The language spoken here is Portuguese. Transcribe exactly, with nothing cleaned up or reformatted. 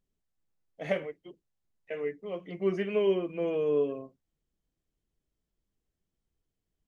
É muito, é muito louco. Inclusive no, no,